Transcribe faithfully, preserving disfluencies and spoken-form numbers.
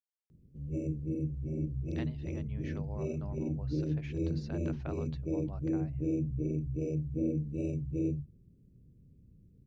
Anything unusual or abnormal was sufficient to send a fellow to Molokai.